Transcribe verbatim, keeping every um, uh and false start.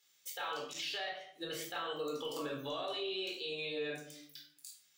stalno piše, da me stalno toliko me voli i